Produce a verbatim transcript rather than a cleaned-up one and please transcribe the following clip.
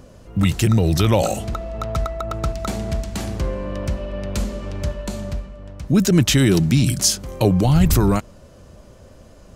We can mold it all. With the material beads, a wide variety